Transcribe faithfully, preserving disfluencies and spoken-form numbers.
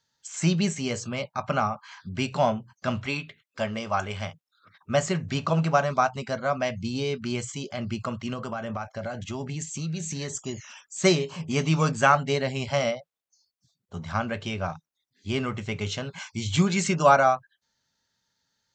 CBCS में अपना BCom complete करने वाले हैं। मैं सिर्फ बीकॉम के बारे में बात नहीं कर रहा, मैं बीए, बीएससी एंड बीकॉम तीनों के बारे में बात कर रहा। जो भी सीबीसीएस के से यदि वो एग्जाम दे रहे हैं तो ध्यान रखिएगा, ये नोटिफिकेशन यूजीसी द्वारा